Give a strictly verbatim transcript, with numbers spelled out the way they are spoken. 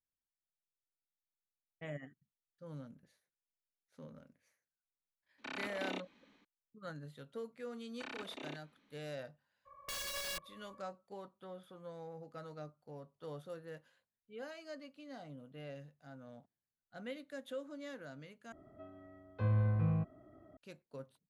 ええ、そうなんです。そうなんです。で、あの、そうなんですよ。東京にに校しかなくて、うちの学校とその他の学校と、それで試合ができないので、あの、アメリカ、調布にあるアメリカ結構